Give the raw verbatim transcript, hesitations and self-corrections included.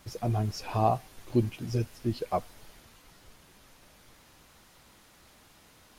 des Anhangs H grundsätzlich ab.